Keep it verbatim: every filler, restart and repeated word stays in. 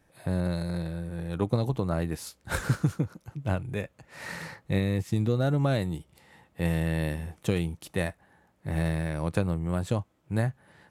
えー、ろくなことないですなんで、えー、しんどなる前に、えー、ちょいに来て、えー、お茶飲みましょうね。